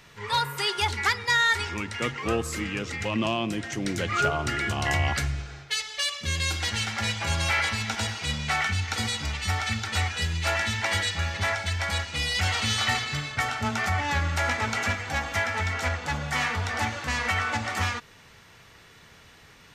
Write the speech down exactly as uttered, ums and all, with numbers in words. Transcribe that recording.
Коси єш банани. Жуйка коси єш банани, чунгачанна.